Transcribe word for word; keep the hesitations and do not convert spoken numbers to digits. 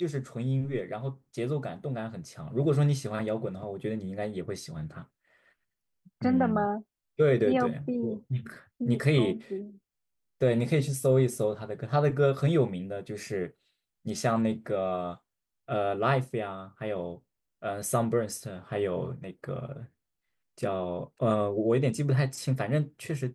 就是纯音乐，然后节奏感、动感很强。如果说你喜欢摇滚的话，我觉得你应该也会喜欢它。嗯，真的吗？对对对，我 E L B 你可你可以，E L B 对，你可以去搜一搜他的歌，他的歌很有名的，就是你像那个呃《Life》呀，还有呃《Sunburst》，还有那个叫呃我有点记不太清，反正确实